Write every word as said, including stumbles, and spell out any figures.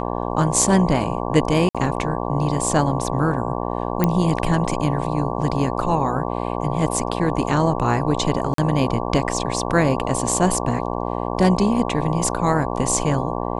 On Sunday, the day after Nita Selim's murder, when he had come to interview Lydia Carr and had secured the alibi which had eliminated Dexter Sprague as a suspect, Dundee had driven his car up this hill